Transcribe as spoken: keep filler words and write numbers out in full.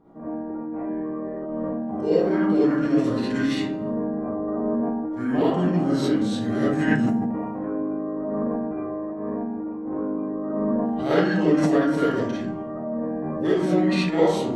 All quality of education. Remarkable results in every field. Highly qualified faculty. Well-furnished classrooms.